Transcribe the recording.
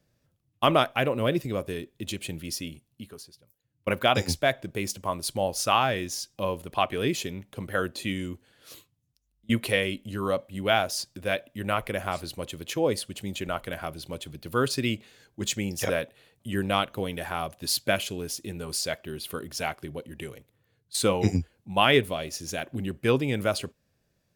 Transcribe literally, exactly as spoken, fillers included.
I'm not, I don't know anything about the Egyptian V C ecosystem, but I've got to mm-hmm. expect that based upon the small size of the population compared to U K, Europe, U S, that you're not going to have as much of a choice, which means you're not going to have as much of a diversity, which means yep. that you're not going to have the specialists in those sectors for exactly what you're doing. So mm-hmm. my advice is that when you're building an investor